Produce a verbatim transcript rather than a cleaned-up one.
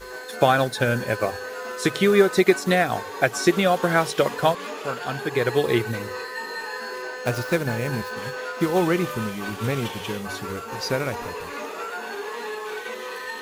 final term ever. Secure your tickets now at sydney opera house dot com for an unforgettable evening. As a seven a.m. listener, you're already familiar with many of the journalists who work for the Saturday paper.